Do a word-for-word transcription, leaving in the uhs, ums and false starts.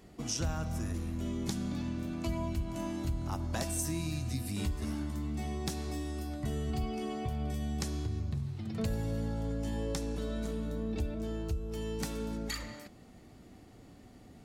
A pezzi di vita,